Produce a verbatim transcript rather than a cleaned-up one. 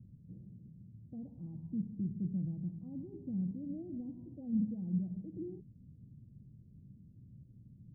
पर आपकी स्पीड पे चल रहा था, आगे जाके वो रेस्ट पॉइंट पे आ गया। इतने